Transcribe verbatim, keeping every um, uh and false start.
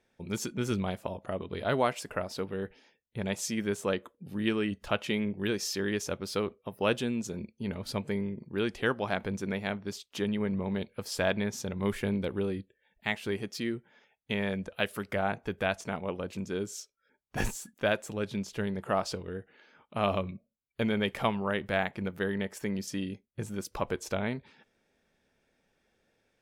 This this is my fault probably. I watched the crossover and I see this like really touching, really serious episode of Legends, and you know, something really terrible happens and they have this genuine moment of sadness and emotion that really actually hits you. And I forgot that that's not what Legends is. That's that's Legends during the crossover. Um, and then they come right back and the very next thing you see is this puppet Stein.